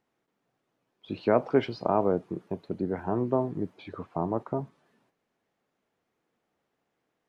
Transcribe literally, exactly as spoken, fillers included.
Psychiatrisches Arbeiten, etwa die Behandlung mit Psychopharmaka?